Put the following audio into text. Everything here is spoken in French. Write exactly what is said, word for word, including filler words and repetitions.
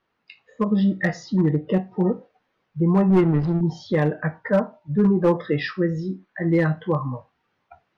Forgy assigne les k-points des moyennes initiales à k données d'entrée choisies aléatoirement.